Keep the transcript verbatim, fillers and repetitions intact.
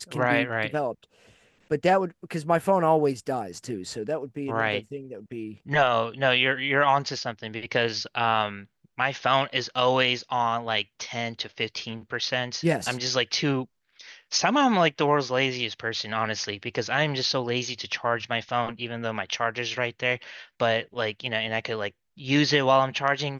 can right, be right. developed. But that would, because my phone always dies too, so that would be another right. thing that would be. No, no, you're you're onto something because um my phone is always on like ten to fifteen percent. Yes, I'm just like too. Somehow I'm like the world's laziest person, honestly, because I'm just so lazy to charge my phone, even though my charger's right there. But like you know, and I could like use it while I'm charging,